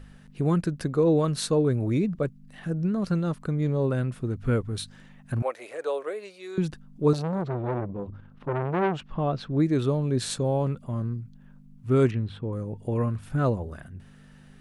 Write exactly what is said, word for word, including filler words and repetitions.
He wanted to go on sowing wheat, but had not enough communal land for the purpose, and what he had already used was not available, for in those parts wheat is only sown on virgin soil or on fallow land.